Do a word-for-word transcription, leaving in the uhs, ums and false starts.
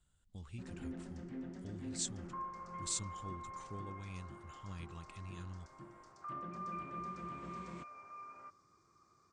All he could hope for, all he sought, was some hole to crawl away in and hide like any animal.